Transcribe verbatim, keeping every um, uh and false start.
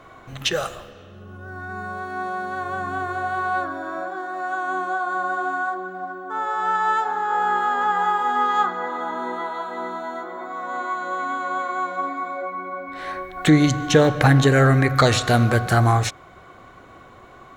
Ciao. تو هیچ جا پنجره رو میکاشتم به تماش.